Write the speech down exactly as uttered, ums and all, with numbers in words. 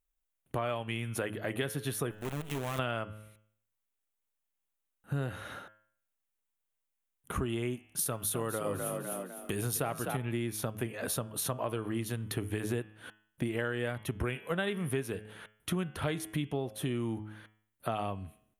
by all means, I, I guess it's just like, wouldn't you want to create some sort of business opportunities, something, some some other reason to visit the area, to bring, or not even visit, to entice people to um,